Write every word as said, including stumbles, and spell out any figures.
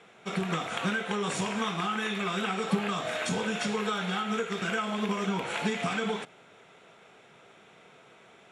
നിനക്കുള്ള സ്വർണ്ണ നാണയങ്ങൾ അതിനകത്തുണ്ട്, ചോദിച്ചുകൊണ്ട് ഞാൻ നിനക്ക് തരാമെന്ന് പറഞ്ഞു. നീ തലപൊക്കി